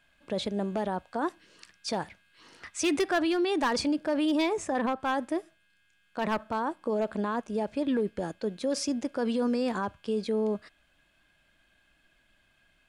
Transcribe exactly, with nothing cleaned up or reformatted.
प्रश्न नंबर आपका चार। सिद्ध कवियों में दार्शनिक कवि हैं सरहपाद, कढ़प्पा, गोरखनाथ या फिर लुइपा। तो जो सिद्ध कवियों में आपके जो